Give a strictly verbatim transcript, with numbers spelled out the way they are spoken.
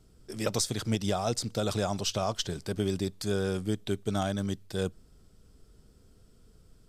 wird das vielleicht medial zum Teil ein bisschen anders dargestellt. Eben weil dort äh, wird jemand einer mit äh,